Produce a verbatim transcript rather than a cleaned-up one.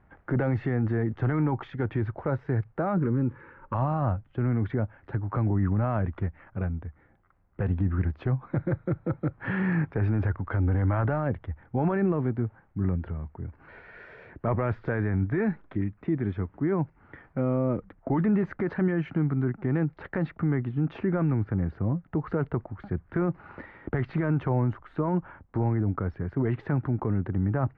그 당시에 이제 전영록 씨가 뒤에서 코러스 했다 그러면 아 전영록 씨가 작곡한 곡이구나 이렇게 알았는데 베리 기브 그렇죠. 자신의 작곡한 노래마다 이렇게 Woman in Love에도 물론 들어갔고요. 바브라 스트라이샌드 Guilty 들으셨고요. 어, 골든디스크에 참여해주시는 분들께는 착한 식품의 기준 칠감농산에서 똑살떡국 세트, 백 시간 저온 숙성 부엉이 돈가스에서 외식 상품권을 드립니다.